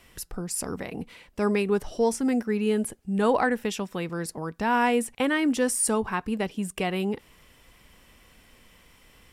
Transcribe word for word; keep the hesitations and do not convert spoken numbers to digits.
per serving. They're made with wholesome ingredients, no artificial flavors or dyes, and I'm just so happy that he's getting